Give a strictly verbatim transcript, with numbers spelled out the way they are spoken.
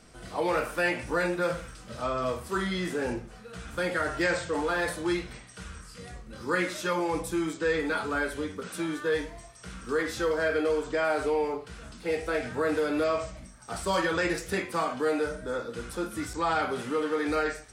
I want to thank Brenda uh, Freeze and thank our guests from last week. Great show on Tuesday, not last week, but Tuesday. Great show having those guys on. Can't thank Brenda enough. I saw your latest TikTok, Brenda. The, the Tootsie Slide was really, really nice.